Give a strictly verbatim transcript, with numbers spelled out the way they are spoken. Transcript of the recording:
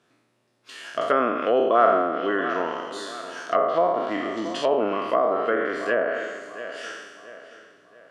I found an old Bible with weird drawings. I've talked to people who told me my father faked his death.